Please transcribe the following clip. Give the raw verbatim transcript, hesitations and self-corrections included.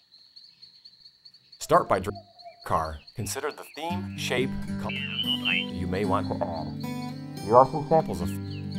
Start by drawing a car. Consider the theme, shape, color you may want to add. Here are some samples of